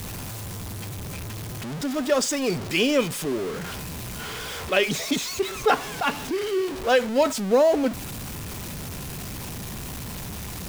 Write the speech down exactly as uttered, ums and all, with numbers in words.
What the fuck y'all saying damn for? Like, like what's wrong with